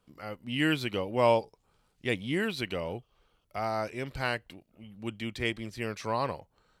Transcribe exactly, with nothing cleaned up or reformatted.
uh, years ago. Well, yeah, years ago, uh, Impact would do tapings here in Toronto.